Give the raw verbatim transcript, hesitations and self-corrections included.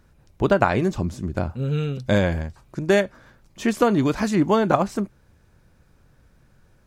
보다 나이는 젊습니다. 음. 네. 근데 칠선이고 사실 이번에 나왔으면